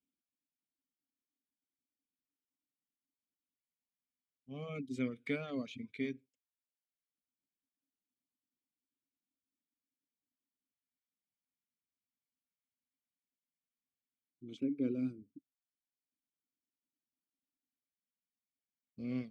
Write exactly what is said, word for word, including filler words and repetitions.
اه انت زملكاوي عشان كده. بشجع الاهلي. اه